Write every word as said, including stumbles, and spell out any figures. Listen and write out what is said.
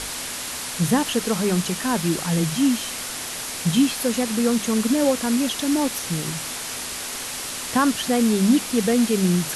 Zawsze trochę ją ciekawił, ale dziś, dziś coś jakby ją ciągnęło tam jeszcze mocniej. Tam przynajmniej nikt nie będzie mi nic